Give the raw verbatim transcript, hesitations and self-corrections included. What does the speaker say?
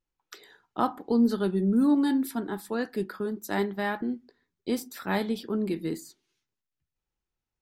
Ob unsere Bemühungen von Erfolg gekrönt sein werden, ist freilich ungewiss.